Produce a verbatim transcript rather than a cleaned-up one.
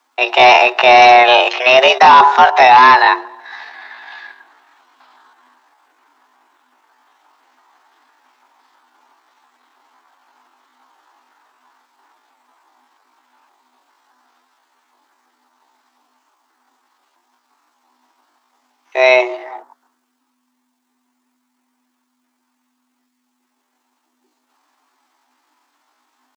El que, el que, el que grita más fuerte gana. Sí.